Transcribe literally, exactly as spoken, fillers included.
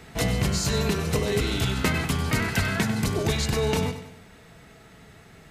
Sing and play, waste no